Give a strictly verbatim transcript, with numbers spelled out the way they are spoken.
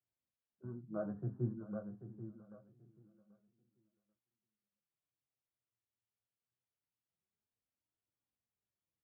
Mm, vale, sí, sí, vale, sí, sí.